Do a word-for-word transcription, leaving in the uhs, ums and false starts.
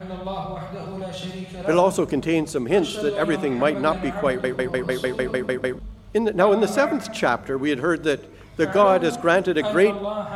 It also contains some hints that everything might not be quite right, right, right, right, right, right, right, right. In the, now, in the seventh chapter, we had heard that, that God has granted a great